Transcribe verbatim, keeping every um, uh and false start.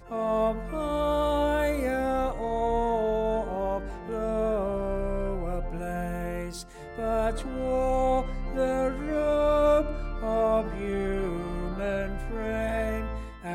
of higher or of lower place, but wore the robe of human frame.